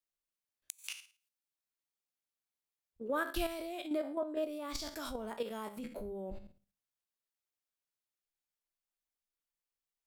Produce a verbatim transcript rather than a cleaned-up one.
Wakerĩ nĩguo mĩĩrĩ ya Shakahola ĩgathikwo